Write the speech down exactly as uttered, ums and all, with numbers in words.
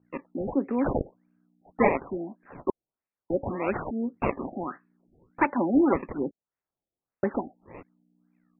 没会多说。第二天，我同罗西打电话，他同意我的决定。我想，